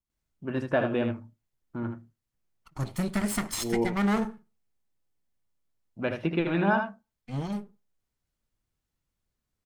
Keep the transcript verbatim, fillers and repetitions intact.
بنستخدمها. مم. كنت انت لسه بتشتكي منها؟ وبشتكي منها. مم.